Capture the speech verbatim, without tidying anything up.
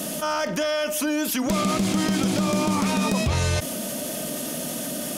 like that since you walked through the door.